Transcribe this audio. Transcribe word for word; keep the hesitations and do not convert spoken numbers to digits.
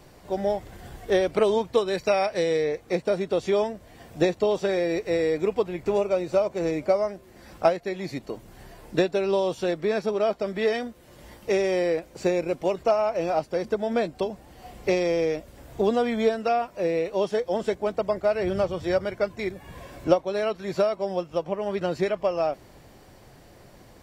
Como eh, producto de esta, eh, esta situación de estos eh, eh, grupos delictivos organizados que se dedicaban a este ilícito. De entre los eh, bienes asegurados también eh, se reporta eh, hasta este momento eh, una vivienda, eh, once cuentas bancarias y una sociedad mercantil, la cual era utilizada como plataforma financiera para la